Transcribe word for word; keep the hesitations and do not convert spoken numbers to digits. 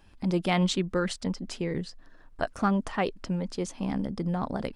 and again she burst into tears, but clung tight to Mitya's hand and did not let it